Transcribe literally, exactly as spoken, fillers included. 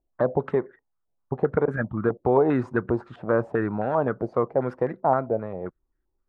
É porque, porque, por exemplo, depois, depois que tiver a cerimônia, o pessoal quer música animada, né?